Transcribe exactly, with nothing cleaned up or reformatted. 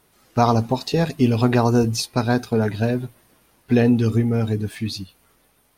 Par la portière, il regarda disparaître la grève, pleine de rumeurs et de fusils.